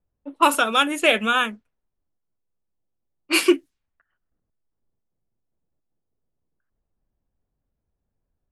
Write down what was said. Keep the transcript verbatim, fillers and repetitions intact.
ความสามารถพิเศษมาก